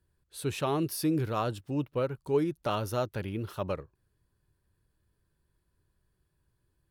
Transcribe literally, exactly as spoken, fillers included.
سشانت سنگھ راجپوت پر کوئی تازہ ترین خبر